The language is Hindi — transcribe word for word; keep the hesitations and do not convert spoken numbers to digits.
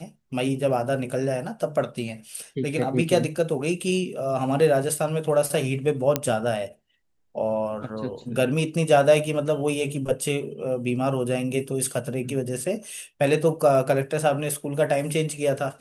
मई जब आधा निकल जाए ना तब पड़ती हैं। ठीक लेकिन है अभी ठीक क्या है। दिक्कत हो गई कि अ, हमारे राजस्थान में थोड़ा सा हीट वेव बहुत ज्यादा है, और अच्छा अच्छा। गर्मी इतनी ज्यादा है कि मतलब वही है कि बच्चे अ, बीमार हो जाएंगे, तो इस खतरे की वजह से पहले तो क- कलेक्टर साहब ने स्कूल का टाइम चेंज किया था।